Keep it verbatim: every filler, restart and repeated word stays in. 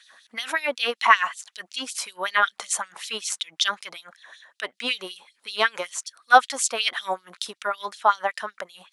Never a day passed but these two went out to some feast or junketing, but Beauty, the youngest, loved to stay at home and keep her old father company.